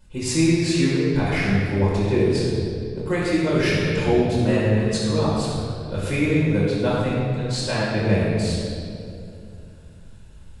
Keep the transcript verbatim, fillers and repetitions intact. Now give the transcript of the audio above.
He sees human passion for what it is, a great emotion that holds men in its grasp, a feeling that nothing can stand against.